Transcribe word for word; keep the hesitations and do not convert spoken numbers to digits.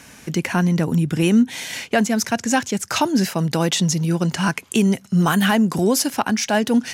Dekanin der Uni Bremen. Ja, und Sie haben es gerade gesagt, jetzt kommen Sie vom Deutschen Seniorentag in Mannheim. Große Veranstaltung.